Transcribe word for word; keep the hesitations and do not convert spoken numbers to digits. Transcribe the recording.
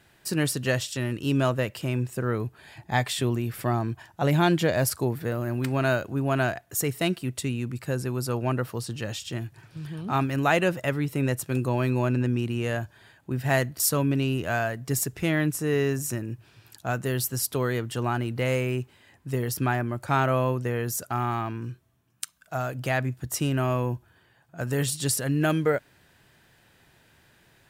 Listener suggestion, an email that came through actually from Alejandra Escoville, and we want to we want to say thank you to you because it was a wonderful suggestion. Mm-hmm. Um, in light of everything that's been going on in the media, we've had so many uh, disappearances, and uh, there's the story of Jelani Day, there's Maya Mercado, there's um, uh, Gabby Patino, uh, there's just a number.